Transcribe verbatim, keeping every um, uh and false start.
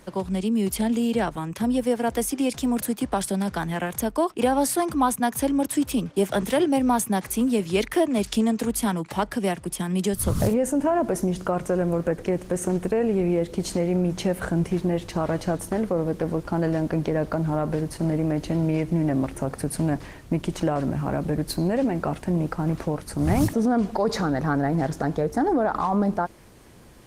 Կողմերի միության լիիրավ անդամ եւ Եվրատեսիլ երկի մրցույթի պաշտոնական հեռարձակող իրավասու ենք մասնակցել մրցույթին եւ ընտրել մեր մասնակցին եւ երգը ներքին ընտրության ու փակ քվեարկության միջոցով։ Ես ընդհանրապես միշտ կարծել եմ, որ պետք է այդպես ընտրել եւ երգիչների միջև խնդիրներ չառաջացնել, որովհետեւ որքան էլ ընկերական հարաբերությունների մեջ են, միևնույն է մրցակցությունը մի քիչ լարում է հարաբերությունները, մենք արդեն մի քանի փորձ ունենք։ Ուզում եմ կոչ անել հանրային հեռուստաընկերությանը, որը ամեն տարի